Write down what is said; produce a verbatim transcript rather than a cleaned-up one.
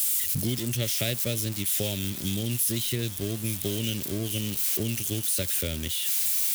Gut unterscheidbar sind die Formen Mondsichel, Bogen, Bohnen, Ohren und rucksackförmig.